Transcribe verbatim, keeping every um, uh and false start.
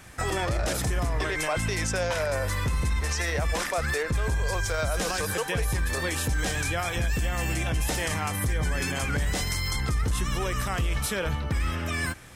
¿Qué le falta esa, ese amor paterno? O sea, a nosotros, por ejemplo. Y'all, y'all, y'all don't really understand how I feel right now, man. It's your boy Kanye Chitter.